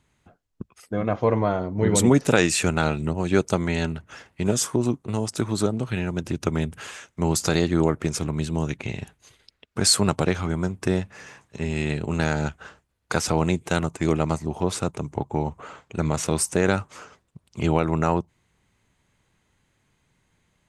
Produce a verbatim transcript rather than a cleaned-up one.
de una forma muy Es muy bonita. tradicional, ¿no? Yo también, y no, es juz- no estoy juzgando, generalmente yo también me gustaría, yo igual pienso lo mismo de que, pues una pareja, obviamente, eh, una casa bonita, no te digo la más lujosa, tampoco la más austera, igual un auto